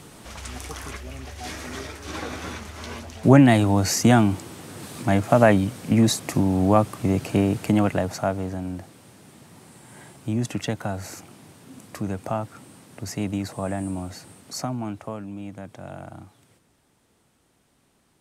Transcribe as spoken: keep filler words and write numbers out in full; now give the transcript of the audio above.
When I was young, my father used to work with the Kenya Wildlife Service, and he used to take us to the park to see these wild animals. Someone told me that uh,